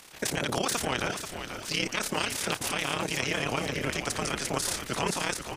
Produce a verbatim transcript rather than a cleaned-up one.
ist mir eine große Freude, Sie erstmals nach zwei Jahren wieder hier in den Räumen der Bibliothek des Konservatismus willkommen zu heißen.